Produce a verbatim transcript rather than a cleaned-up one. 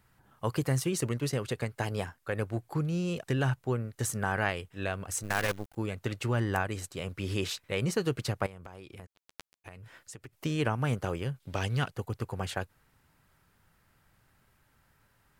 Okey Tan Sri, sebelum tu saya ucapkan tahniah kerana buku ni telah pun tersenarai dalam senarai buku yang terjual laris di M P H. Dan ini satu pencapaian yang baik ya. Kan? Seperti ramai yang tahu ya, banyak tokoh-tokoh masyarakat